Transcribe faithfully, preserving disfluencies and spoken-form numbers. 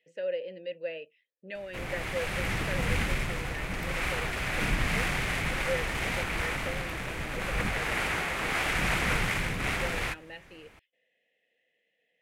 Minnesota in the Midway, knowing that the Minnesota how messy